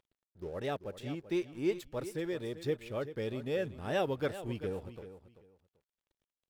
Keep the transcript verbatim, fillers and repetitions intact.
દોડ્યા પછી તે એ જ પરસેવે રેબઝેબ શર્ટ પહેરીને નાહ્યા વગર સૂઈ ગયો હતો.